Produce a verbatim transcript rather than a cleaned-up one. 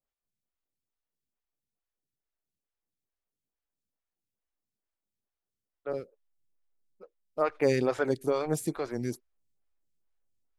Lo- Ok, los electrodomésticos bien.